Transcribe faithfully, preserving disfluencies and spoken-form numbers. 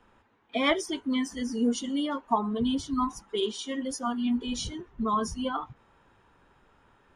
Air sickness is usually a combination of spatial disorientation, nausea,